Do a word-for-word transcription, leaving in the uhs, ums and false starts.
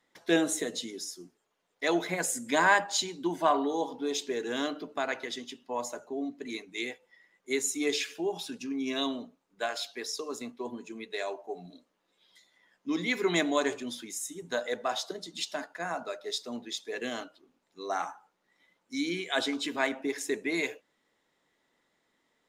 importância disso. É o resgate do valor do Esperanto para que a gente possa compreender esse esforço de união das pessoas em torno de um ideal comum. No livro Memórias de um Suicida, é bastante destacado a questão do Esperanto lá. E a gente vai perceber